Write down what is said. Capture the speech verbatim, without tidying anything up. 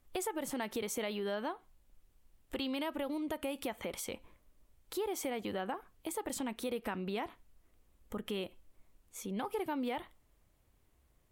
¿Esa persona quiere ser ayudada? Primera pregunta que hay que hacerse. ¿Quiere ser ayudada? ¿Esa persona quiere cambiar? Porque si no quiere cambiar,